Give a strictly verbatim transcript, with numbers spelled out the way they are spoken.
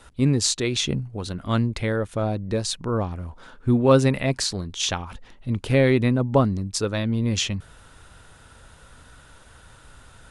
In the station was an unterrified desperado who was an excellent shot and carried an abundance of ammunition.